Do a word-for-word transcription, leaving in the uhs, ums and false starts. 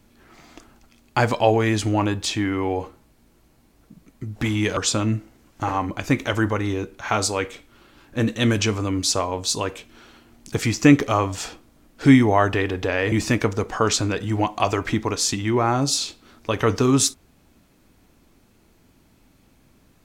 I've always wanted to be a person. Um, I think everybody has like an image of themselves. Like if you think of who you are day to day, you think of the person that you want other people to see you as. Like, are those